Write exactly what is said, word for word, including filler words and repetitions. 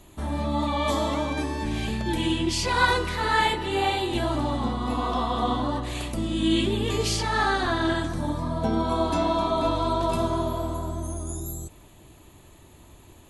岭上开遍有一山红。